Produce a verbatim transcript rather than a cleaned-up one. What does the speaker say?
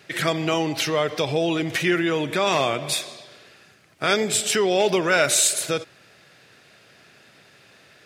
become known throughout the whole imperial guard and to all the rest that